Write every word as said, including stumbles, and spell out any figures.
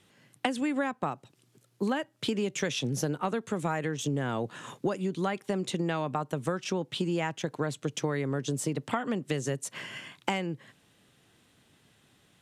As we wrap up, let pediatricians and other providers know what you'd like them to know about the virtual pediatric respiratory emergency department visits and